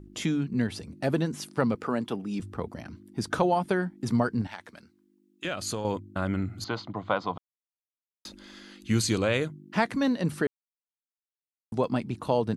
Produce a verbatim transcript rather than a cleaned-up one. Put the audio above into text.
to Nursing, Evidence from a Parental Leave Program. His co-author is Martin Hackman. Yeah, so I'm an assistant professor of U C L A. Hackman and Fritz what might be called an